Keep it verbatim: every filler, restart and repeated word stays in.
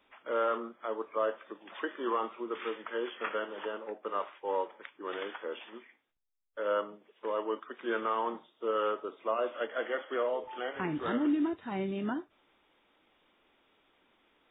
Um, I would like to quickly run through the presentation and then again open up for a Q and A session. Um, so I will quickly announce uh, the slides. I, I guess we are all planning Ein to anonymer Teilnehmer.